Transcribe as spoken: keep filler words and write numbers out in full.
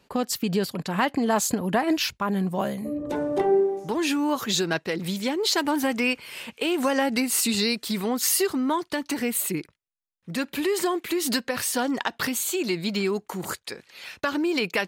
Kurzvideos unterhalten lassen oder entspannen wollen. Bonjour, je m'appelle Viviane Chabanzadeh et voilà des sujets qui vont sûrement t'intéresser. De plus en plus de personnes apprécient les vidéos courtes. Parmi les